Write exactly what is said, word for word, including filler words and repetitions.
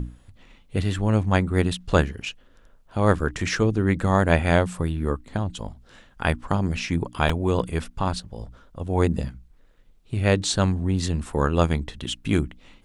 It is one of my greatest pleasures. However, to show the regard I have for your counsel, I promise you I will, if possible, avoid them. He had some reason for loving to dispute,